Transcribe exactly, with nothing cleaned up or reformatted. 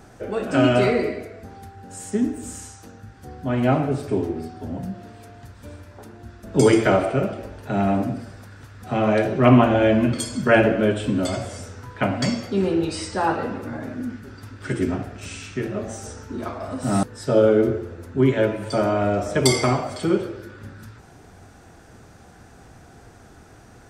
What do you uh, do? Since my youngest daughter was born, a week after, um, I run my own branded merchandise company. You mean you started your own? Pretty much, yes. Yes. Uh, so we have uh, several parts to it.